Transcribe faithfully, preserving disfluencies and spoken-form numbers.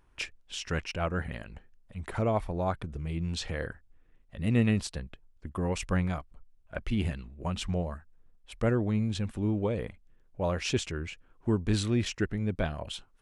stretched out her hand and cut off a lock of the maiden's hair, and in an instant the girl sprang up, a peahen once more, spread her wings and flew away, while her sisters, who were busily stripping the boughs,